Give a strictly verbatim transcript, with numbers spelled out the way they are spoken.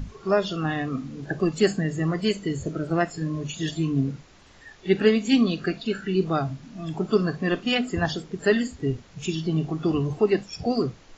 слаженное, такое тесное взаимодействие с образовательными учреждениями. При проведении каких-либо культурных мероприятий наши специалисты учреждений культуры выходят в школы